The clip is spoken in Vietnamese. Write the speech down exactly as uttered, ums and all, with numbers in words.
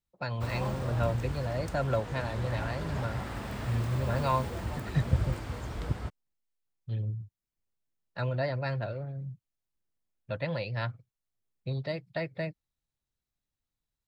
Bằng ăn bình thường kiểu như là lấy tôm luộc hay là như nào đấy, nhưng mà ừ, nhưng mà nó ngon. Ừ. Ông bên đó ông có ăn thử đồ tráng miệng hả? Như trái trái trái